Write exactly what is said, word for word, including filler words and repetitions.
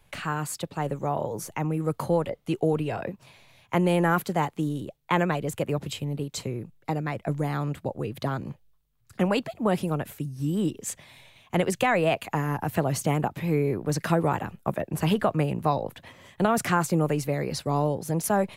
cast to play the roles and we record it, the audio. And then after that, the animators get the opportunity to animate around what we've done. And we'd been working on it for years. And it was Gary Eck, uh, a fellow stand-up, who was a co-writer of it. And so he got me involved. And I was cast in all these various roles. And so